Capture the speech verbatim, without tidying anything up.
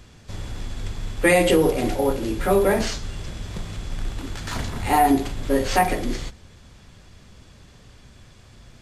gradual and orderly progress. And the second